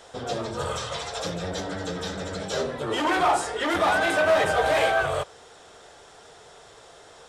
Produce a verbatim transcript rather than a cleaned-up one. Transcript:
You with us? You with us? These are nice, okay.